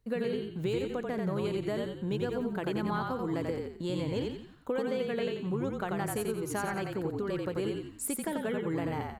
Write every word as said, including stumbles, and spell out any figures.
வேறுபட்ட நோயறிதல் மிகவும் கடினமாக உள்ளது, ஏனெனில் குழந்தைகளை முழு கண் அசைவு விசாரணைக்கு ஒத்துழைப்பதில் சிக்கல்கள் உள்ளன.